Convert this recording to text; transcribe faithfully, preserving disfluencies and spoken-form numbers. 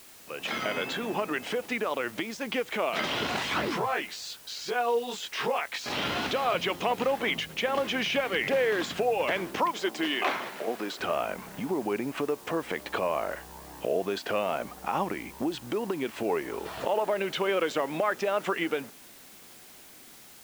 And a two hundred fifty dollar Visa gift card. Price sells trucks. Dodge of Pompano Beach challenges Chevy, dares Ford, and proves it to you. All this time, you were waiting for the perfect car. All this time, Audi was building it for you. All of our new Toyotas are marked down for even